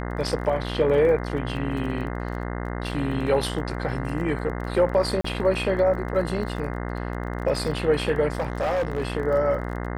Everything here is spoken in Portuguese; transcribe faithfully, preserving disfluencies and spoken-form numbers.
nessa parte de eletro, de, de ausculta cardíaca, porque é o paciente que vai chegar ali pra gente, né? O paciente vai chegar infartado, vai chegar